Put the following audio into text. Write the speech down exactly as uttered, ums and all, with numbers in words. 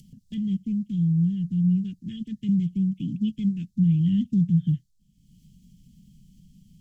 เป็นเดอะซิมสองอ่ะตอนนี้แบบน่าจะเป็นเดอะซิมสี่ที่เป็นแบบใหม่ล่าสุดอะค่ะ